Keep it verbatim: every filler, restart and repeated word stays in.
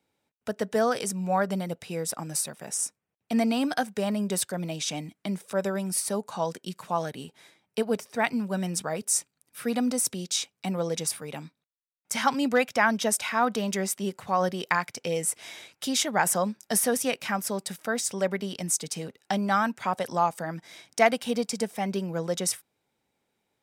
But the bill is more than it appears on the surface. In the name of banning discrimination and furthering so-called equality, it would threaten women's rights, freedom to speech, and religious freedom. To help me break down just how dangerous the Equality Act is, Keisha Russell, Associate Counsel to First Liberty Institute, a nonprofit law firm dedicated to defending religious freedom.